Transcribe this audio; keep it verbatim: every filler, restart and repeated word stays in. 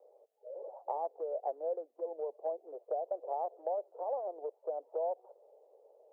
After a nearly Gilmore point in the second half, Mark Callaghan was sent off.